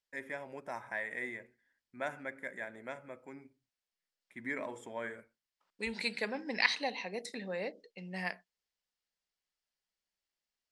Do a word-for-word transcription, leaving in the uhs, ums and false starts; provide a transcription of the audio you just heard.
هتلاقي فيها متعة حقيقية، مهما ك... يعني مهما كنت كبير أو صغير. ويمكن كمان من أحلى الحاجات في الهوايات إنها